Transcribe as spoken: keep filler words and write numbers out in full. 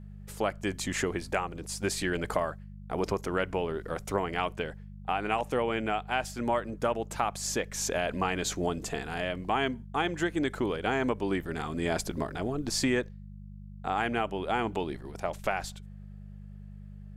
reflected to show his dominance this year in the car uh, with what the Red Bull are, are throwing out there. Uh, and then I'll throw in uh, Aston Martin double top six at minus one ten. I am I am I am drinking the Kool-Aid. I am a believer now in the Aston Martin. I wanted to see it. Uh, I'm now I'm a believer with how fast